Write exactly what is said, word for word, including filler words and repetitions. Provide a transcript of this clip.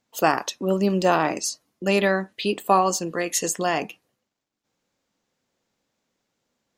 Flat, William dies. Later, Pete falls and breaks his leg.